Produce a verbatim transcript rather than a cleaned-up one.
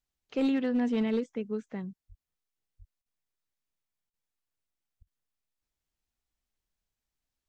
¿Qué libros nacionales te gustan?